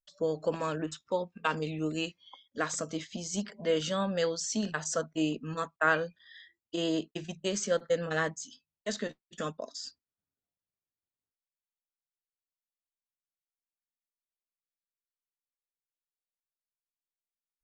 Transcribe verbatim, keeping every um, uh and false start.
sport, comment le sport peut améliorer la santé physique des gens, mais aussi la santé mentale et éviter certaines maladies. Qu'est-ce que tu en penses?